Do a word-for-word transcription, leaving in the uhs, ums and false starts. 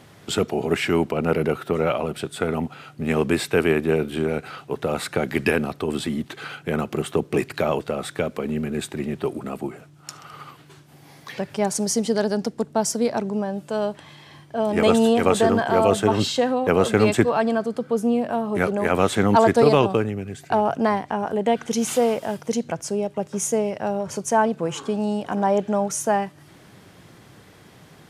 se pohoršuju, pane redaktore, ale přece jenom měl byste vědět, že otázka, kde na to vzít, je naprosto plytká otázka. Paní ministryni to unavuje. Tak já si myslím, že tady tento podpásový argument uh, není já vás, já vás jenom, já vašeho já vás věku cit... ani na tuto pozdní uh, hodinu. Já, já vás jenom ale citoval, paní ministryně. Uh, ne, uh, lidé, kteří, si, uh, kteří pracují a platí si uh, sociální pojištění a najednou se